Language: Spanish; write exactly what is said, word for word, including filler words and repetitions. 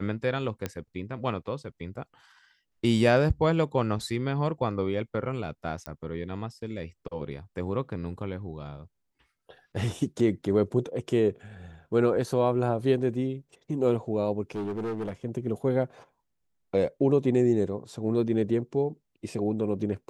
realmente eran los que se pintan, bueno, todos se pintan. Y ya después lo conocí mejor cuando vi al perro en la taza, pero yo nada más sé la historia. Te juro que nunca lo he jugado. Qué, qué buen punto. Es que, bueno, eso habla bien de ti y no del jugado, porque yo creo que la gente que lo juega, eh, uno tiene dinero, segundo tiene tiempo y segundo no tiene